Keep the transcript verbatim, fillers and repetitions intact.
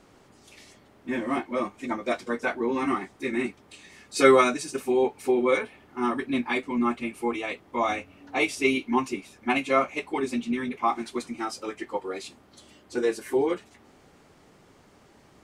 Yeah, right. Well, I think I'm about to break that rule, aren't I? Dear me. So uh, this is the fore foreword, uh, written in April nineteen forty-eight by A C Monteith, Manager, Headquarters Engineering Departments, Westinghouse Electric Corporation. So there's a foreword.